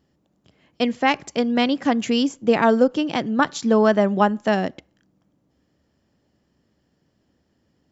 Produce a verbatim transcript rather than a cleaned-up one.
in fact in many countries they are looking at much lower than one third